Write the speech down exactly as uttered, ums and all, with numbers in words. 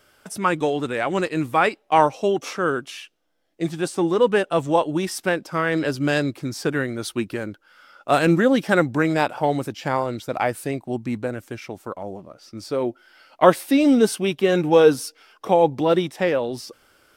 That's my goal today. I want to invite our whole church into just a little bit of what we spent time as men considering this weekend, uh, and really kind of bring that home with a challenge that I think will be beneficial for all of us. And so our theme this weekend was called Bloody Tales.